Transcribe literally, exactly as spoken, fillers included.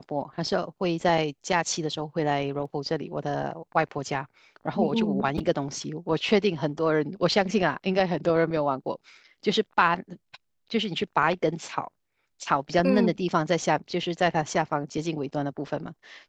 婆，还是会在假期的时候会来柔佛这里，我的外婆家，然后我就玩一个东西，嗯、我确定很多人，我相信啊，应该很多人没有玩过，就是拔，就是你去拔一根草，草比较嫩的地方在下，嗯、就是在它下方接近尾端的部分嘛，